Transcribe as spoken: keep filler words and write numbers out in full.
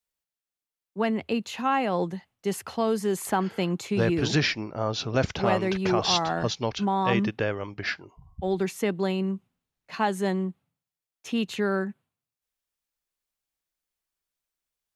When a child discloses something to their you, their position as a left-hand cast has not mom, aided their ambition. Older sibling, cousin, teacher,